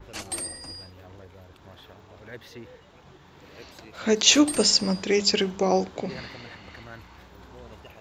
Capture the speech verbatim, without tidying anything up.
Хочу посмотреть рыбалку.